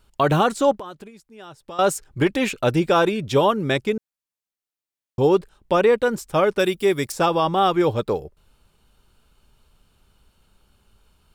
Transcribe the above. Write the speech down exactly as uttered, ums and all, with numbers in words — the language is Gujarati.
અઢારસો પાંત્રીસની આસપાસ, બ્રિટિશ અધિકારી જ્હોન મેકિનન ધોધ પર્યટન સ્થળ તરીકે વિકસાવવામાં આવ્યો હતો.